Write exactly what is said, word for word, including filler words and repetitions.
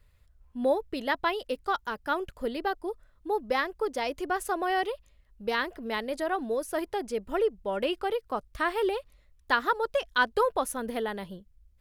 ମୋ ପିଲା ପାଇଁ ଏକ ଆକାଉଣ୍ଟ ଖୋଲିବାକୁ ମୁଁ ବ୍ୟାଙ୍କକୁ ଯାଇଥିବା ସମୟରେ ବ୍ୟାଙ୍କ ମ୍ୟାନେଜର ମୋ ସହିତ ଯେଭଳି ବଡ଼େଇ କରି କଥା ହେଲେ, ତାହା ମୋତେ ଆଦୌ ପସନ୍ଦ ହେଲା ନାହିଁ।